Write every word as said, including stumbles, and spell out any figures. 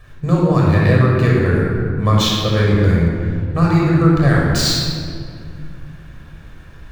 No one had ever given her much of anything, not even her parents.